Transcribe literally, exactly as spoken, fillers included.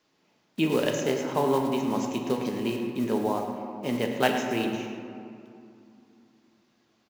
It will assess how long this mosquito can live in the wild and their flight range.